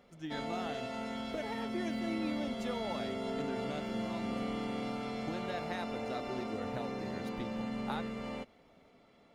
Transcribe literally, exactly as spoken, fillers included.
to your mind, but have your thing you enjoy, and there's nothing wrong with it. When that happens, I believe we're healthier as people. I'm